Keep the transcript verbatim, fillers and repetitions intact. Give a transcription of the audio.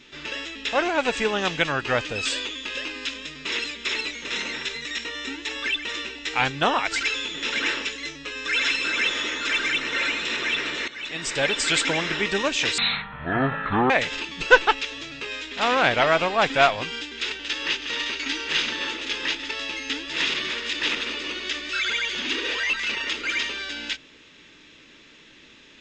Why do I have a feeling I'm gonna regret this? I'm not. Instead, it's just going to be delicious. Okay. Alright, I rather like that one.